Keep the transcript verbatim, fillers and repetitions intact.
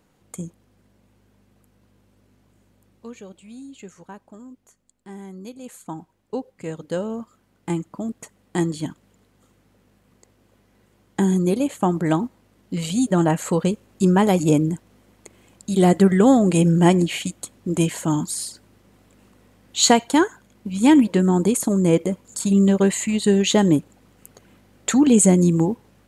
Aujourd'hui, je vous raconte un éléphant au cœur d'or, un conte indien. Un éléphant blanc vit dans la forêt himalayenne. Il a de longues et magnifiques défenses. Chacun vient lui demander son aide qu'il ne refuse jamais. Tous les animaux